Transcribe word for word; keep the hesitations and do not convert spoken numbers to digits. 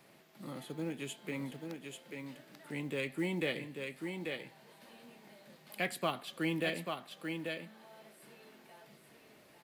Uh, so then it just binged, then it just binged. Green Day, Green Day, Green Day, Green Day. Xbox, Green Day, Xbox, Green Day.